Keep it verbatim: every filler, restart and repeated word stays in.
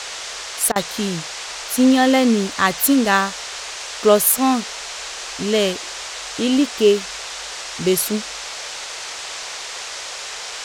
Saki tinya leni atinga closon le ilike besun.